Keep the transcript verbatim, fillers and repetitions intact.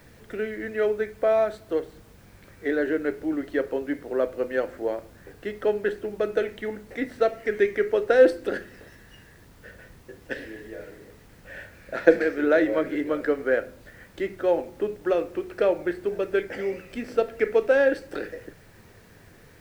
Crue union de pastos. Et la jeune poule qui a pondu pour la première fois. Qui comme un bantalcule, qui sape que t'es que potestre. Mais là, il manque, il manque un verre. Qui compte, toute blanche, toute calme, mais c'est un bantalcule, qui sape que potestre.